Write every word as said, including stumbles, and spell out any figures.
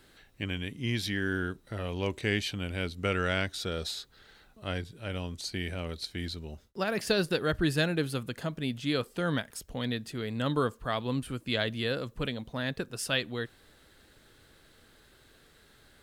in an easier uh, location that has better access, I, I don't see how it's feasible. Laddick says that representatives of the company Geothermex pointed to a number of problems with the idea of putting a plant at the site where